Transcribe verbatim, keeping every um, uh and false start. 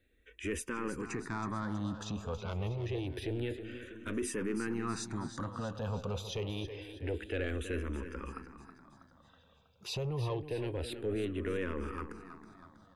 že stále očekává její příchod a nemůže jí přimět, aby se vymanila z toho prokletého prostředí, do kterého se zamotala. Senuhautenova zpověď dojala.